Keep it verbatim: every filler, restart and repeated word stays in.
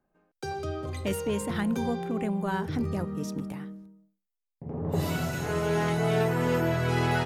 에스비에스 한국어 프로그램과 함께하고 계십니다.